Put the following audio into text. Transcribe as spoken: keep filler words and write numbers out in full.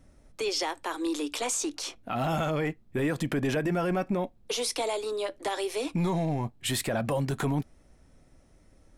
Déjà parmi les classiques. Ah oui, d'ailleurs tu peux déjà démarrer maintenant. Jusqu'à la ligne d'arrivée? Non, jusqu'à la bande de commande.